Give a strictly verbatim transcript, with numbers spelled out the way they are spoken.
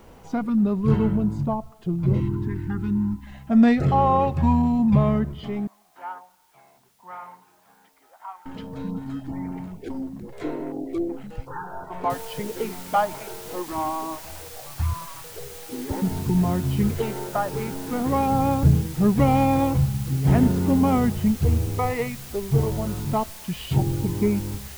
seven, the little ones stopped to look to heaven, and they all go marching down to the ground to get out. Go marching eight by eight, hurrah! The ants go marching eight by eight, hurrah! Hurrah! The ants go marching eight by eight. The little ones stopped to shut the gate,